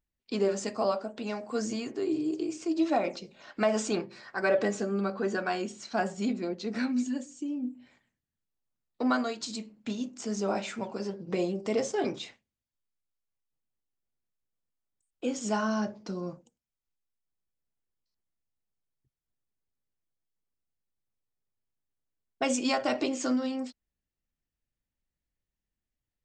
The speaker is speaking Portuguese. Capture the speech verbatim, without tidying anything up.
E daí você coloca pinhão cozido e, e se diverte. Mas assim, agora pensando numa coisa mais fazível, digamos assim, uma noite de pizzas eu acho uma coisa bem interessante. Exato. Mas e até pensando em